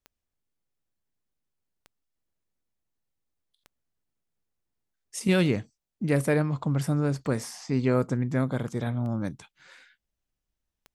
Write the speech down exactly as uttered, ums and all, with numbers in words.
Sí, oye, ya estaremos conversando después. Sí, yo también tengo que retirarme un momento.